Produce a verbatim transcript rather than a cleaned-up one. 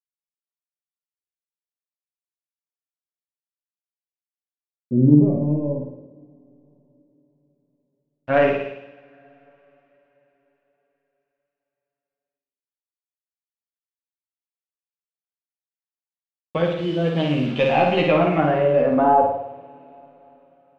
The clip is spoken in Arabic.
الموضوع اه ايوه. فايف جي ده كان كان قبل كمان ما ما